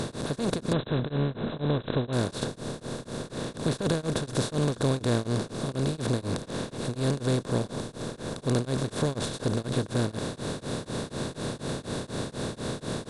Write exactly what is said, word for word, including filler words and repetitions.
I think it must have been almost the last. We set out as the sun was going down on an evening in the end of April, when the nightly frosts had not yet vanished.